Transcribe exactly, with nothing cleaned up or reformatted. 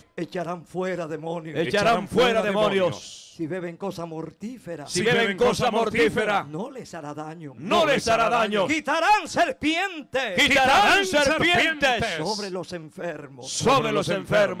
Echarán fuera demonios. Echarán fuera demonios. Si beben cosa mortífera. Si beben cosa mortífera. No les hará daño. No les hará daño. Quitarán serpientes. Quitarán serpientes. Sobre los enfermos. Sobre los enfermos.